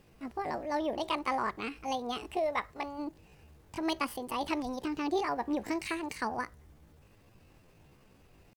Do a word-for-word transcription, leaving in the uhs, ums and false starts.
พวกเราเราอยู่ด้วยกันตลอดนะอะไรเงี้ยคือแบบมันทำไมตัดสินใจทำอย่างนี้ทั้งๆที่เราแบบอยู่ข้างๆเขาอะ